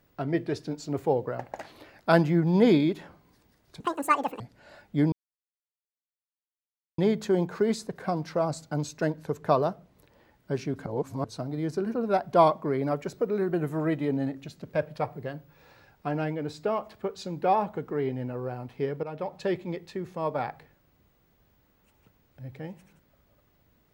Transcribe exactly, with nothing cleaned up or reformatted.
a mid-distance and a foreground. And you need to paint them slightly differently. You need to increase the contrast and strength of colour as you go off. So I'm going to use a little of that dark green. I've just put a little bit of Viridian in it just to pep it up again. And I'm going to start to put some darker green in around here, but I'm not taking it too far back. Okay.